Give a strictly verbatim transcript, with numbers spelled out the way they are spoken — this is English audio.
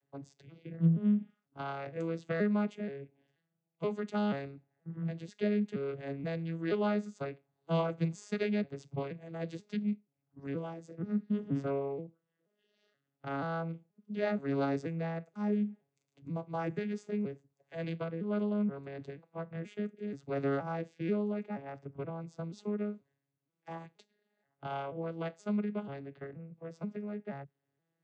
Once again, uh, it was very much a over time and just get into it, and then you realize it's like, oh, I've been sitting at this point and I just didn't realize it. So um yeah, realizing that I m- my biggest thing with anybody, let alone romantic partnership, is whether I feel like I have to put on some sort of act, uh, or let somebody behind the curtain or something like that.